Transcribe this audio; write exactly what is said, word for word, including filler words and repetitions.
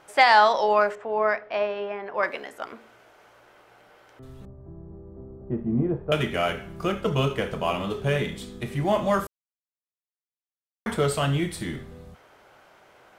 cell or for a, an organism. If you need a study guide, click the book at the bottom of the page. If you want more, subscribe to us on YouTube.